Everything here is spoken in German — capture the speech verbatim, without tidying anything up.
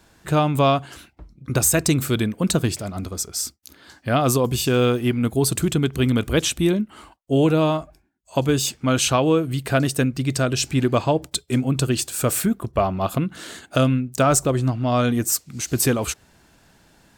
kam, war, das Setting für den Unterricht ein anderes ist. Ja, also ob ich äh, eben eine große Tüte mitbringe mit Brettspielen oder ob ich mal schaue, wie kann ich denn digitale Spiele überhaupt im Unterricht verfügbar machen. Ähm, da ist, glaube ich, nochmal jetzt speziell auf